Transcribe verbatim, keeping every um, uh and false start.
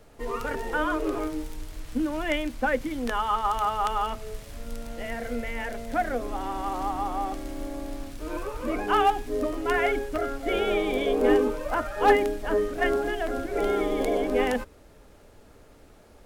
Nu im Zeit die Nacht der Merker war, lief auf zum Meister singen, das euch das Rentner schwingen.